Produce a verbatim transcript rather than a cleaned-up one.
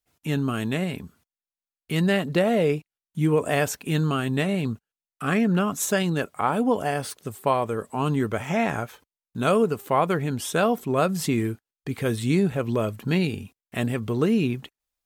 in my name. In that day, you will ask in my name. I am not saying that I will ask the Father on your behalf. No, the Father himself loves you because you have loved me and have believed